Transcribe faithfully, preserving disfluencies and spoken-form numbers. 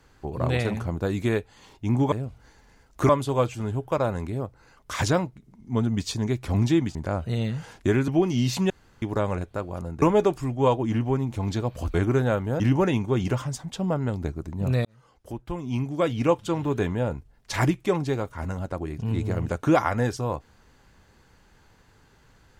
라고 네. 생각합니다. 이게 인구가요. 그 감소가 주는 효과라는 게요. 가장 먼저 미치는 게 경제에 미칩니다. 네. 예를 들어 일본이 이십 년 불황을 했다고 하는데 그럼에도 불구하고 일본인 경제가 버텨. 왜 그러냐면 일본의 인구가 일억 한 삼천만 명 되거든요. 네. 보통 인구가 일억 정도 되면 자립경제가 가능하다고 얘기, 음. 얘기합니다. 그 안에서